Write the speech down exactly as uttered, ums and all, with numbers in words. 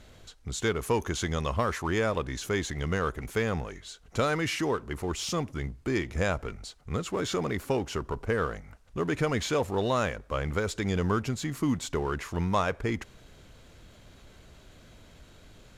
instead of focusing on the harsh realities facing American families. Time is short before something big happens, and that's why so many folks are preparing. They're becoming self-reliant by investing in emergency food storage from My Patriot.